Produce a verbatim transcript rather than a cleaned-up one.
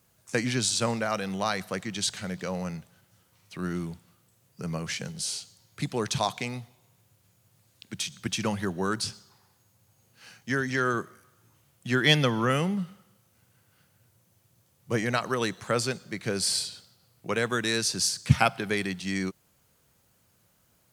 That you're just zoned out in life, like you're just kind of going through the motions. People are talking, but you, but you don't hear words. You're, you're, you're in the room, but you're not really present because whatever it is has captivated you.